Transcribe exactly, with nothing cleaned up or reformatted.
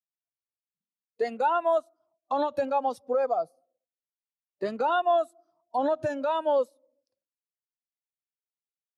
Tengamos o no tengamos pruebas, tengamos o no tengamos